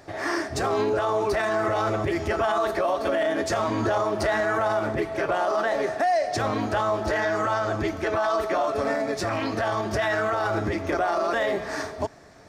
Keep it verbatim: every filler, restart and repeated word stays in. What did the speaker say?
Tom down, turn around and pick a ball, caught the man. Tom down, turn around and pick a ball, hey. Jump down, turn around and pick a ball, caught the man. Jump down, turn around and pick a ball, hey.